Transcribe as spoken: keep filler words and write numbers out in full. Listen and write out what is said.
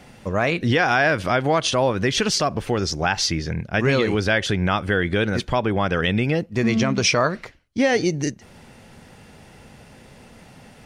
Right? Yeah, I have. I've watched all of it. They should have stopped before this last season. I really? think it was actually not very good, and that's probably why they're ending it. Did they mm. jump the shark? Yeah. It, it,